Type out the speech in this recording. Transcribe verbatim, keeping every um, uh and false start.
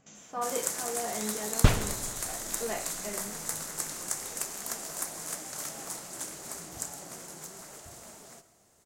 solid colour and the other one is black and